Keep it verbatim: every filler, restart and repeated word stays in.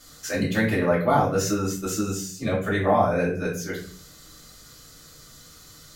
and you drink it, you're like, wow, this is, this is, you know, pretty raw. It's, it's